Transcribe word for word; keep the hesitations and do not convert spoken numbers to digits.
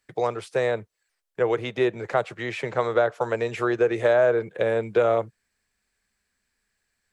people understand, you know, what he did and the contribution coming back from an injury that he had. And, and, uh,